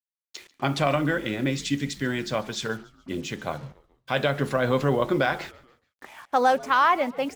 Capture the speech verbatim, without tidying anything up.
I'm Todd Unger, A M A's Chief Experience Officer in Chicago. Hi, Doctor Fryhofer. Welcome back. Hello, Todd, and thanks